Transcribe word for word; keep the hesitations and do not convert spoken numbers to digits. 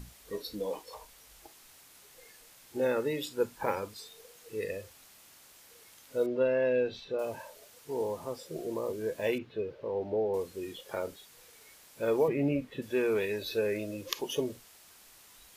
it's not. Now these are the pads here, and there's uh, oh, I think there might be eight or, or more of these pads. Uh, what you need to do is uh, you need to put some